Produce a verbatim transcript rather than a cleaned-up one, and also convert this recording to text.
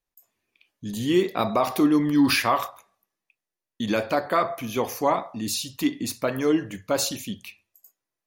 Lié à Bartholomew Sharp, il attaqua plusieurs fois les cités espagnoles du Pacifique.